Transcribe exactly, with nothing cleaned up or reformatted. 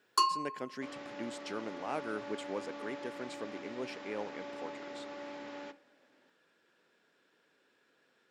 in the country to produce German lager, which was a great difference from the English ale and porters.